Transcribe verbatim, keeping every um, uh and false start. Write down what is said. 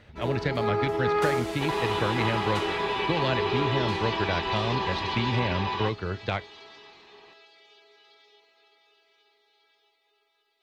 I want to tell you about my good friends Craig and Keith at Birmingham Broker. Go online at b ham broker dot com. That's b ham broker dot com.